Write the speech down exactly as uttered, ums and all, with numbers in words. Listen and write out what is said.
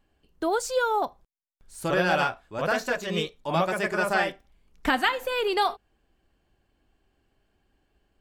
どうしよう。それなら私たちにお任せください。家財整理の